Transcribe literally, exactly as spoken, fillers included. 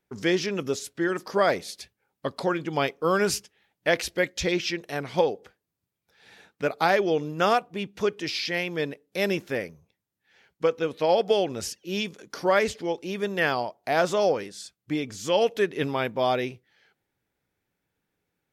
vision of the Spirit of Christ, according to my earnest expectation and hope, that I will not be put to shame in anything, but that with all boldness, Christ will even now, as always, be exalted in my body,